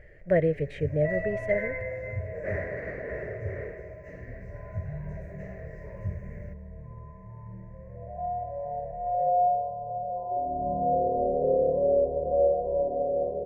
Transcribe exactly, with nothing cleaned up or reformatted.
But if it should never be settled,